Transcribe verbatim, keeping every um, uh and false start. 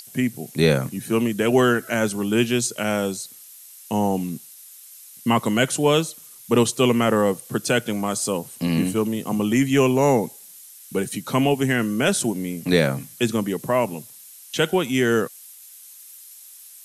people. Yeah. You feel me? They weren't as religious as um, Malcolm X was, but it was still a matter of protecting myself. Mm-hmm. You feel me? I'm going to leave you alone. But if you come over here and mess with me, yeah, it's going to be a problem. Check what year